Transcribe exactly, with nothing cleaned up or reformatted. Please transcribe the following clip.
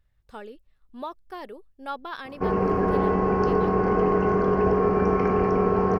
ଥଳି ମକ୍କାରୁ ନବା ଆଣିବାକୁ ହୋଇଥିଲା ଏବଂ